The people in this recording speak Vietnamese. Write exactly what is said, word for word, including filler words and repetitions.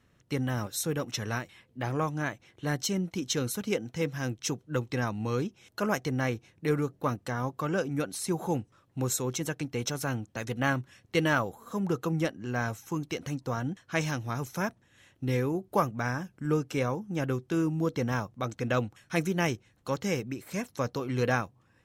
Tiền ảo sôi động trở lại, đáng lo ngại là trên thị trường xuất hiện thêm hàng chục đồng tiền ảo mới. Các loại tiền này đều được quảng cáo có lợi nhuận siêu khủng. Một số chuyên gia kinh tế cho rằng tại Việt Nam, tiền ảo không được công nhận là phương tiện thanh toán hay hàng hóa hợp pháp. Nếu quảng bá, lôi kéo nhà đầu tư mua tiền ảo bằng tiền đồng, hành vi này có thể bị khép vào tội lừa đảo.